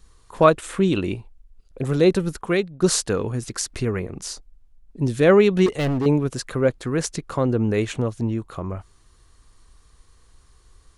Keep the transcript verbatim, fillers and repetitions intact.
quite freely and related with great gusto his experience, invariably ending with his characteristic condemnation of the newcomer.